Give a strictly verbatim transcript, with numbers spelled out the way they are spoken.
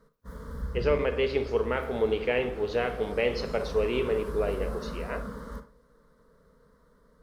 És el mateix informar, comunicar, imposar, convèncer, persuadir, manipular i negociar?